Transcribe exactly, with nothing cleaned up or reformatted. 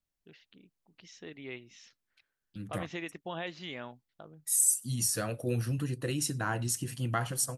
Acho que o que seria isso? Pra mim Então, seria tipo uma região, sabe? isso é um conjunto de três cidades que fica embaixo de São